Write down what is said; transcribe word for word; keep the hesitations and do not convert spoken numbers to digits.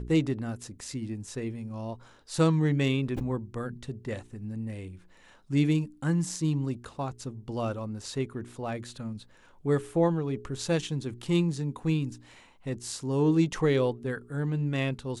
They did not succeed in saving all. Some remained and were burnt to death in the nave, leaving unseemly clots of blood on the sacred flagstones where formerly processions of kings and queens had slowly trailed their ermine mantles